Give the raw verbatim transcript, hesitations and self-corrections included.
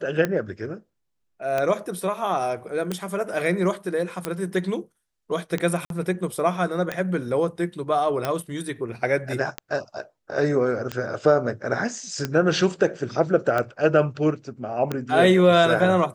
اغاني قبل كده؟ آه رحت بصراحه، لا مش حفلات اغاني، رحت اللي هي الحفلات التكنو. رحت كذا حفله تكنو بصراحه، ان انا بحب اللي هو التكنو بقى والهاوس ميوزك والحاجات دي. انا أ- أ- ايوه ايوه، انا فا- فاهمك. انا حاسس ان انا شفتك في الحفله بتاعت ادم بورت مع عمرو دياب في ايوه انا فعلا الساحل. رحت